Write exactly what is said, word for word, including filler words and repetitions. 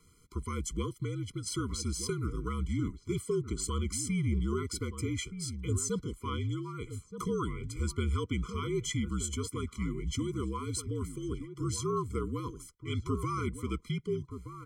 provides wealth management services centered around you. They focus on exceeding your expectations and simplifying your life. Corient has been helping high achievers just like you enjoy their lives more fully, preserve their wealth, and provide for the people